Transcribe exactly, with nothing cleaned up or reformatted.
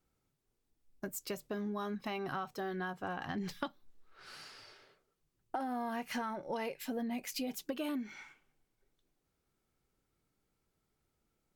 It's just been one thing after another, and oh, I can't wait for the next year to begin.